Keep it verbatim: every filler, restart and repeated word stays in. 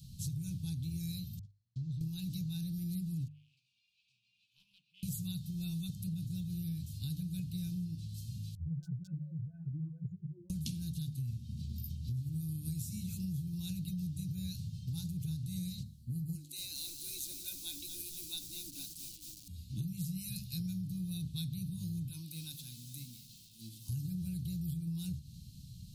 Secular party है, मुसलमान के बारे में नहीं बोलती। इस वक्त वक्त मतलब आजमगढ़ के हम वोट देना चाहते हैं, वैसी जो मुसलमान के मुद्दे पे बात उठाते हैं वो बोलते हैं, और कोई सेकुलर पार्टी कोई नहीं बात नहीं उठाती। हम इसलिए एमएम को पार्टी को वोट हम देना चाहेंगे देंगे। आजमगढ़ के मुसलमान